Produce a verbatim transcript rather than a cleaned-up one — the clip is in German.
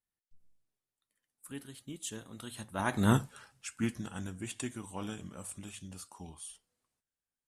Friedrich Nietzsche und Richard Wagner spielten eine wichtige Rolle im öffentlichen Diskurs.